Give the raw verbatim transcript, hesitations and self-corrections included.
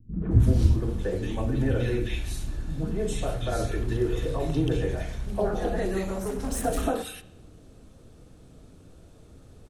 fundo que eu tenho, uma primeira vez, podia passar a certeza, alguém vai pegar.